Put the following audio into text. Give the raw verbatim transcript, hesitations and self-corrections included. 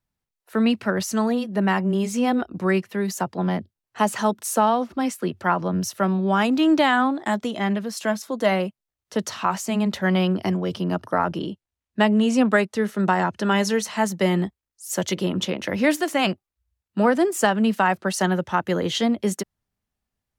For me personally, the Magnesium Breakthrough Supplement has helped solve my sleep problems from winding down at the end of a stressful day to tossing and turning and waking up groggy. Magnesium Breakthrough from Bioptimizers has been such a game changer. Here's the thing. More than seventy-five percent of the population is